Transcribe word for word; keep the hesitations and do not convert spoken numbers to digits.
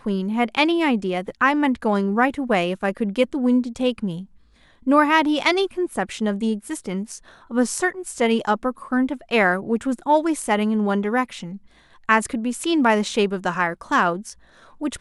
Queen had any idea that I meant going right away if I could get the wind to take me, nor had he any conception of the existence of a certain steady upper current of air which was always setting in one direction, as could be seen by the shape of the higher clouds, which